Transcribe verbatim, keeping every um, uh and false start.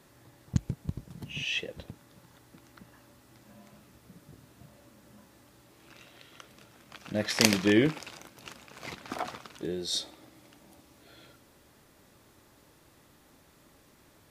Shit. Next thing to do is